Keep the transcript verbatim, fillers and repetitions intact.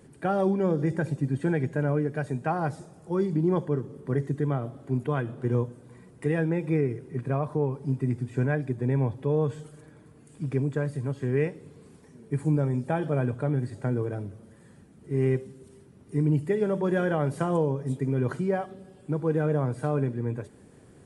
Cada una de estas instituciones que están hoy acá sentadas, hoy vinimos por, por este tema puntual, pero créanme que el trabajo interinstitucional que tenemos todos y que muchas veces no se ve, es fundamental para los cambios que se están logrando. Eh, el Ministerio no podría haber avanzado en tecnología, no podría haber avanzado en la implementación.